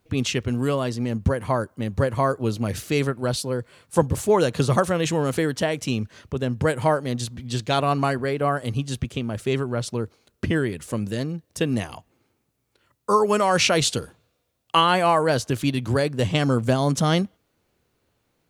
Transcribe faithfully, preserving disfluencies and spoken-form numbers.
championship and realizing, man, Bret Hart, man, Bret Hart was my favorite wrestler from before that, because the Hart Foundation were my favorite tag team, but then Bret Hart, man, just just got on my radar, and he just became my favorite wrestler, period, from then to now. Irwin R. Shyster, I R S, defeated Greg the Hammer Valentine.